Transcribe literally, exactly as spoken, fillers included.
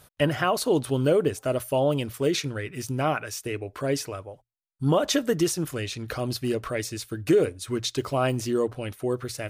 and households will notice that a falling inflation rate is not a stable price level. Much of the disinflation comes via prices for goods, which declined zero point four percent